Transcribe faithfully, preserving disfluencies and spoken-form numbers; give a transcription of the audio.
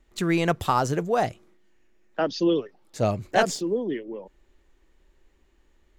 in a positive way. Absolutely. So that's, Absolutely it will.